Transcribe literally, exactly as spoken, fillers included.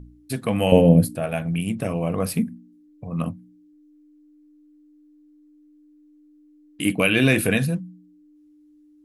Es como estalagmita o algo así, ¿o no? ¿Y cuál es la diferencia?